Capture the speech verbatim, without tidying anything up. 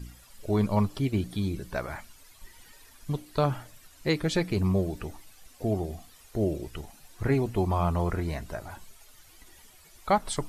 kuin on kivi kiiltävä. Mutta eikö sekin muutu, kulu, puutu, riutumaan on rientävä. Katso